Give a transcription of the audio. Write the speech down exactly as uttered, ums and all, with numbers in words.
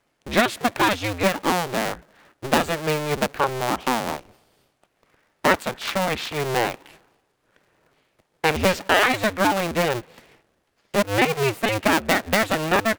Just because you get older doesn't mean you become more holy. That's a choice you make. And his eyes are growing dim. It made me think of that there's another